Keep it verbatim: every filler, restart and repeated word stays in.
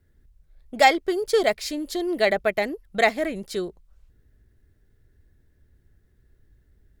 గల్పించు రక్షించున్ గడపటన్ బ్రహరించు